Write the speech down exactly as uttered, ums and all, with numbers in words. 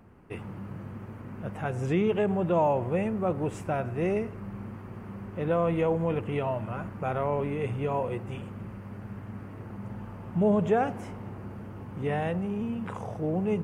تزریق مداوم و گسترده الی یوم القیامه برای احیاء دین. مهجت یعنی خون